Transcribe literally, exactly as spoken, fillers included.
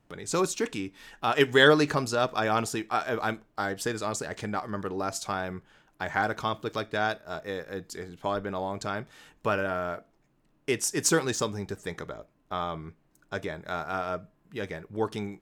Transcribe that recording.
So it's tricky. Uh, it rarely comes up. I honestly, I, I'm, I say this honestly, I cannot remember the last time I had a conflict like that. Uh, it, it, it's probably been a long time, but uh, it's it's certainly something to think about. Um, again, uh, uh, again, working